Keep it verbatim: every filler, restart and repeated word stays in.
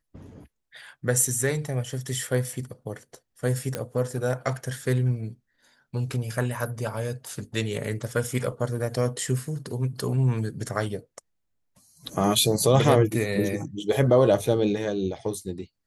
بس ازاي انت ما شفتش فايف فيت ابارت؟ فايف فيت ابارت ده اكتر فيلم ممكن يخلي حد يعيط في الدنيا. يعني انت فايف فيت ابارت ده تقعد تشوفه تقوم تقوم بتعيط. عشان صراحة مش بجد. مش مش بحب أوي الأفلام اللي هي الحزن دي.